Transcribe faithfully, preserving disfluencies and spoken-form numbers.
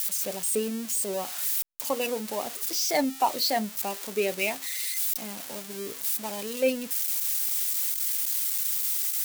spelas in så håller hon på att kämpa och kämpa på B B. Och vi bara längtar